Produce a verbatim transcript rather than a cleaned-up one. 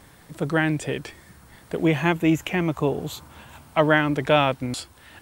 for granted that we have these chemicals around the gardens,